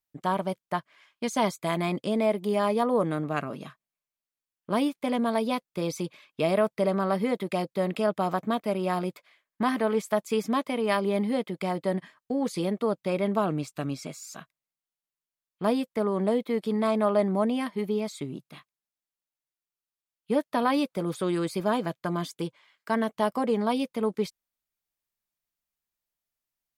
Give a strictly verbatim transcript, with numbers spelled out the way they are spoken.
tarvetta ja säästää näin energiaa ja luonnonvaroja. Lajittelemalla jätteesi ja erottelemalla hyötykäyttöön kelpaavat materiaalit mahdollistat siis materiaalien hyötykäytön uusien tuotteiden valmistamisessa. Lajitteluun löytyykin näin ollen monia hyviä syitä. Jotta lajittelu sujuisi vaivattomasti, kannattaa kodin lajittelupiste